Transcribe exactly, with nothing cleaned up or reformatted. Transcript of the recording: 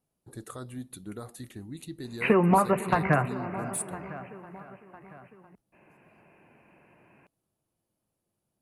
été traduite de l'article Wikipédia consacré à Colin Blunstone.